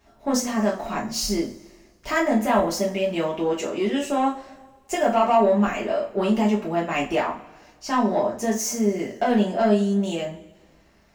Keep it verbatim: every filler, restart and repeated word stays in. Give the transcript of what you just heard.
或是它的款式，它能在我身边留多久？也就是说，这个包包我买了，我应该就不会卖掉。像我这次二零二一年